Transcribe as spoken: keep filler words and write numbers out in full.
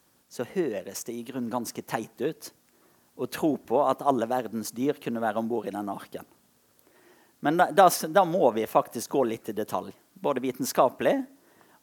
så høres det i grunn ganske teit ut å tro på at alle verdens dyr kunne være ombord i denne arken. Men da, da, da må vi faktisk gå litt i detalj, både vitenskapelig